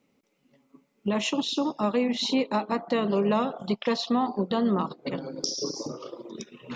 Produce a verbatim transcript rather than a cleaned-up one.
La chanson a réussi à atteindre la des classements au Danemark.